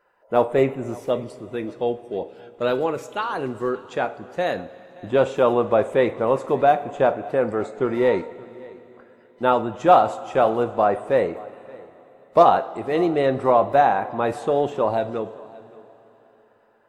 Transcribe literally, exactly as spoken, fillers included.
Now faith is the substance of things hoped for. But I want to start in verse, chapter ten. The just shall live by faith. Now let's go back to chapter ten, verse thirty-eight. Now the just shall live by faith. But if any man draw back, my soul shall have no